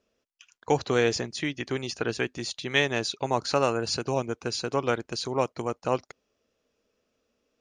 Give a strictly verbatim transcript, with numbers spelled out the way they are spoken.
Kohtu ees end süüdi tunnistades võttis Jimenez omaks sadadesse tuhandetesse dollaritesse ulatuvate altkäemaksude